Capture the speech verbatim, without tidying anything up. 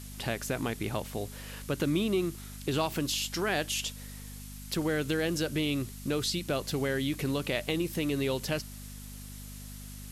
text, that might be helpful. But the meaning is often stretched to where there ends up being no seatbelt, to where you can look at anything in the Old Testament